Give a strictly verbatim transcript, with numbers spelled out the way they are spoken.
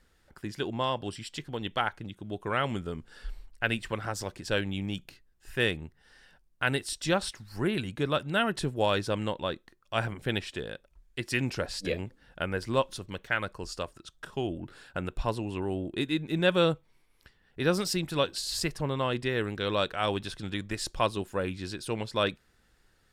these little marbles. You stick them on your back and you can walk around with them, and each one has like its own unique thing, and it's just really good. Like narrative wise, I'm not like I haven't finished it. It's interesting, yeah. and there's lots of mechanical stuff that's cool, and the puzzles are all. It it, it never. It doesn't seem to like sit on an idea and go like, oh, we're just going to do this puzzle for ages. It's almost like